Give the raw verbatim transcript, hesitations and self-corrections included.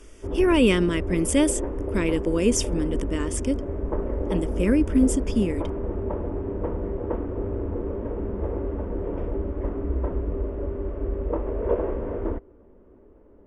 "Here I am, my princess," cried a voice from under the basket, and the fairy prince appeared.